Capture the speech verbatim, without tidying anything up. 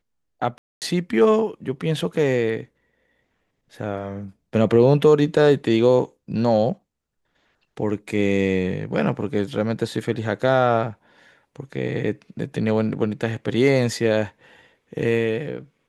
A principio, yo pienso que, o sea, me lo pregunto ahorita y te digo no, porque, bueno, porque realmente soy feliz acá, porque he tenido buen- bonitas experiencias. eh,